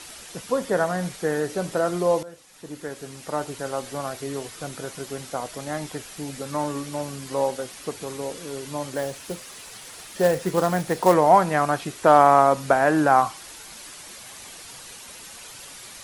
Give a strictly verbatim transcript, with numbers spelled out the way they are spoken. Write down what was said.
E poi chiaramente sempre all'ovest, ripeto, in pratica è la zona che io ho sempre frequentato, neanche il sud, non, non l'ovest, proprio lo, eh, non l'est. C'è sicuramente Colonia, una città bella.